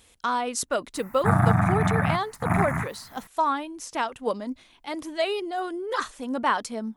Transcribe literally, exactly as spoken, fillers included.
I spoke to both the porter and the portress, a fine, stout woman, and they know nothing about him.